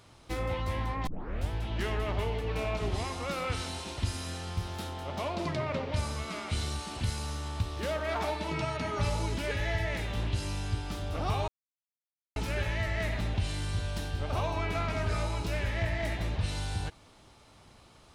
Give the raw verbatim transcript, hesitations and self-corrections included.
You're a whole lot of woman, a whole lot of woman. You're a whole lot of Rosie, a whole Rosie, a whole lot of Rosie.